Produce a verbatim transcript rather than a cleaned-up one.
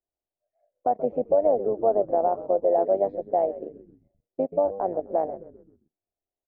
Participó en el grupo de trabajo de la Royal Society, People and the Planet.